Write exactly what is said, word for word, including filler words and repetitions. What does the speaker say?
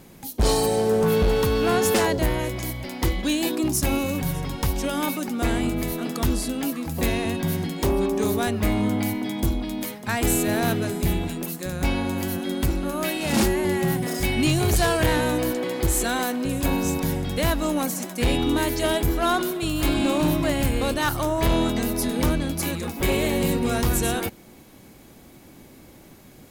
Lost our dad, weak in soul, troubled mind, and consumed with fear. Even though I know I serve a living God. Oh yeah. News around, sad news. Devil wants to take my joy from me. No way, but I hold on to, hold on to the way. What's up?